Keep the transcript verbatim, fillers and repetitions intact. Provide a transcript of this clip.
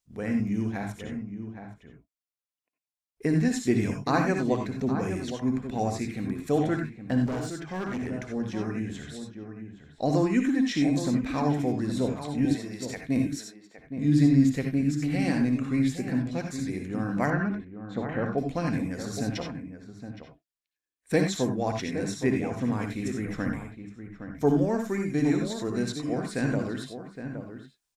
when you have to. You have to. In this video, I have looked at the ways group policy can be filtered and thus targeted towards your users. Although you can achieve some powerful results using these techniques, using these techniques can increase the complexity of your environment, so careful planning is essential. Thanks for watching this video from I T Free Training. For more free videos for this course and others,